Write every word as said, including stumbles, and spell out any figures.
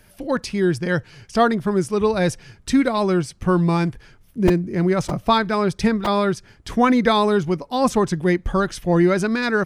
four tiers there, starting from as little as two dollars per month. Then, and we also have five dollars, ten dollars, twenty dollars with all sorts of great perks for you. As a matter of